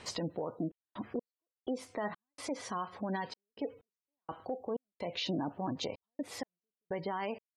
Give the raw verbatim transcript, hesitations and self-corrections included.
most important, इस तरह से साफ होना चाहिए कि आपको कोई इन्फेक्शन ना पहुंचे, बजाय